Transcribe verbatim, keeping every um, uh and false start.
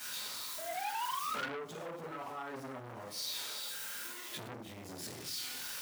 And we're to open our eyes and our hearts to who Jesus is.